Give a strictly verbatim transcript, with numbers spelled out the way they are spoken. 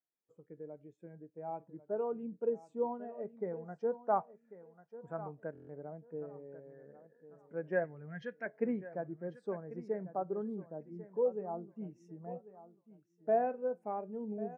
che della gestione dei teatri, però l'impressione è che una certa, usando un termine veramente spregevole, una certa cricca di persone si sia impadronita di cose altissime per farne un